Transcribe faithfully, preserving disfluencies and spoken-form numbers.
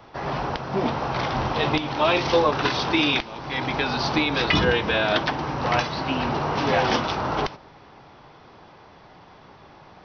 And be mindful of the steam, okay, because the steam is very bad. Live steam. Yeah.